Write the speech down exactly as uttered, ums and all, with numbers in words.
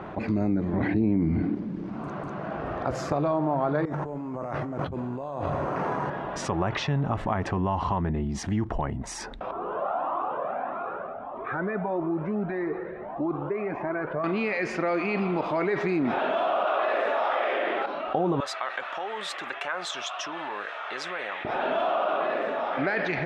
الرحمن الرحیم. السلام علیکم و رحمت الله. Selection of Ayatollah Khamenei's viewpoints. همه با وجود غده سرطانی اسرائیل مخالفیم. All of us are opposed to the cancerous tumor Israel.